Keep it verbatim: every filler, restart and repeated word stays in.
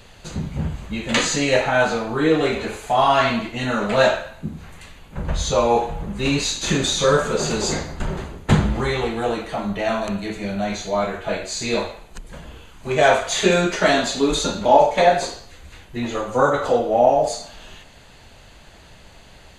You can see it has a really defined inner lip. So these two surfaces really, really come down and give you a nice watertight seal. We have two translucent bulkheads. These are vertical walls.